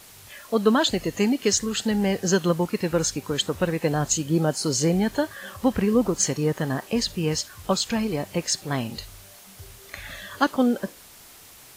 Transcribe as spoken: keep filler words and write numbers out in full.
Од домашните теми ке слушнеме за длабоките врски кои што првите нации ги имат со земјата во прилог од серијата на Ес Би Ес Australia Explained. А кон